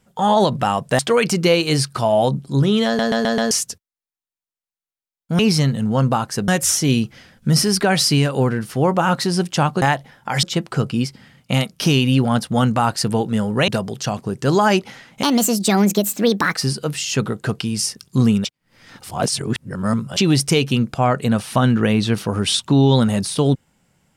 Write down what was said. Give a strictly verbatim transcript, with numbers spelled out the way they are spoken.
all about that. The story today is called Lena's Raisin in one box of... Let's see. Missus Garcia ordered four boxes of chocolate at our chip cookies. Aunt Katie wants one box of oatmeal raisin, double chocolate delight. And Missus Jones gets three boxes of sugar cookies. Lena... She was taking part in a fundraiser for her school and had sold